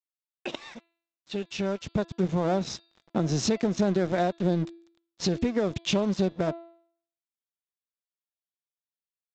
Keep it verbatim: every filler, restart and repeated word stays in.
The church puts before us on the second Sunday of Advent the figure of John the Baptist.